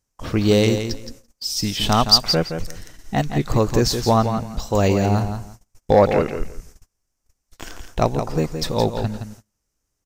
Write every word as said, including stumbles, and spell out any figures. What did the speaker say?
create C sharp script, and we call this one player border. Double click to open.